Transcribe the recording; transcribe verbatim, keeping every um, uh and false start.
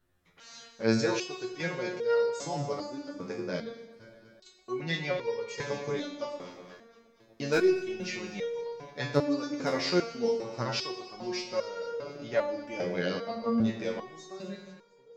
Сделать что-то первое для усом, и так далее. У меня не было вообще конкурентов. И на рынке ничего не было. Это было и хорошо, и плохо. Хорошо, потому что я был первый, а обо мне первым узнали.